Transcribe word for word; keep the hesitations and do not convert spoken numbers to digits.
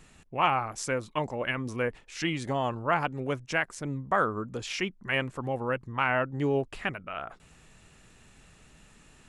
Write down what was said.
"Why," says Uncle Emsley, "she's gone riding with Jackson Bird, the sheep man from over at Mired Mule, Canada."